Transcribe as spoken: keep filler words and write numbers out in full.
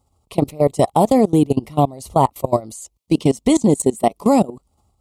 compared to other leading commerce platforms because businesses that grow